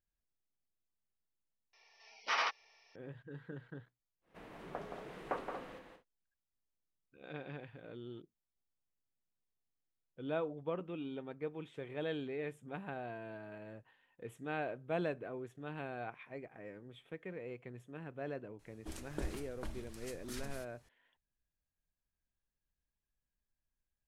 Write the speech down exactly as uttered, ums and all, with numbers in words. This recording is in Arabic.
ال- لا، وبرضو لما جابوا الشغالة اللي هي اسمها اسمها بلد او اسمها حاجة، مش فاكر هي كان اسمها بلد او كان اسمها ايه يا ربي، لما هي قال لها